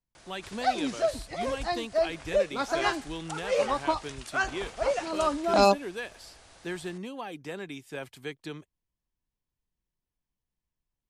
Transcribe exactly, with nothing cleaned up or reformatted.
Like many of us, you might think identity theft will never happen to you. But consider this. There's a new identity theft victim